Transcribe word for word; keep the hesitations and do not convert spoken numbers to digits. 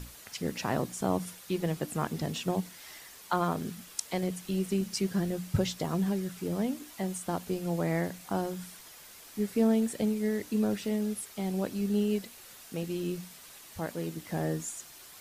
to your child self, even if it's not intentional. Um, and it's easy to kind of push down how you're feeling and stop being aware of your feelings and your emotions and what you need, maybe partly because